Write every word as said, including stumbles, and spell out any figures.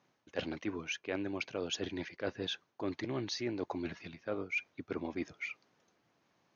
Alternativos que han demostrado ser ineficaces continúan siendo comercializados y promovidos.